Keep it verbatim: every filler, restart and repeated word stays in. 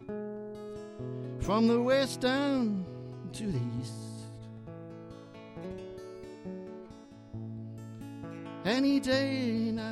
from the west down to the east. Any day now.